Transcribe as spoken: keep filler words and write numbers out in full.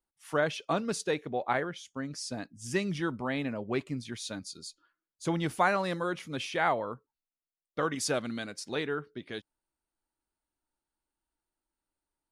fresh, unmistakable Irish Spring scent zings your brain and awakens your senses. So when you finally emerge from the shower, thirty-seven minutes later, because